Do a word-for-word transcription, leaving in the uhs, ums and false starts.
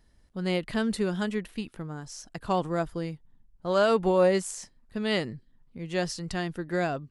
When they had come to a hundred feet from us, I called roughly, "Hello, boys. Come in. You're just in time for grub."